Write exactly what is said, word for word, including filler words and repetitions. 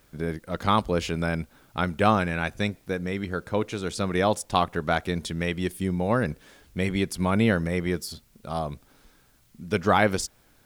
to accomplish, and then I'm done. And I think that maybe her coaches or somebody else talked her back into maybe a few more, and maybe it's money or maybe it's um, the drive is